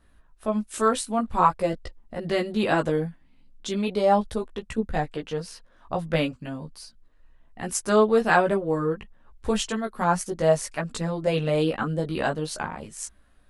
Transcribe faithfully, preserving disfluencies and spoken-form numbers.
From first one pocket and then the other, Jimmie Dale took the two packages of banknotes, and still without a word, pushed them across the desk until they lay under the other's eyes.